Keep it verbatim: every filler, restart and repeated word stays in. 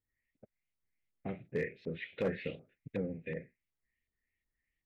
あって、そう、しっかりした読んで、